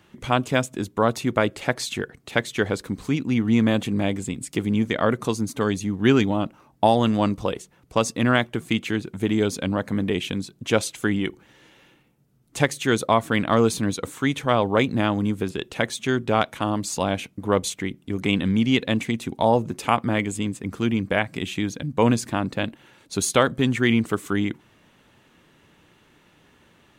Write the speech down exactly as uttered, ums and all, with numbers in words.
Podcast is brought to you by Texture. Texture has completely reimagined magazines, giving you the articles and stories you really want all in one place, plus interactive features, videos, and recommendations just for you. Texture is offering our listeners a free trial right now when you visit texture.com slash grubstreet. You'll gain immediate entry to all of the top magazines, including back issues and bonus content. So start binge reading for free.